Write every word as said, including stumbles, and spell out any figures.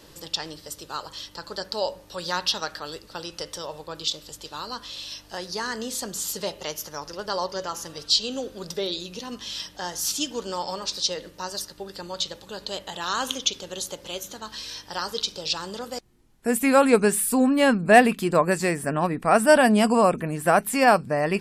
značajnih festivala. Tako da to pojačava kvalitet ovogodišnjeg festivala. Ja nisam sve predstave odgledala, odgledala sam većinu, u dve igram. Sigurno ono što će pazarska publika moći da pogleda, to je različite vrste predstava, različite žanrove. Festival je bez sumnje veliki događaj za Novi Pazar, a njegova organizacija velik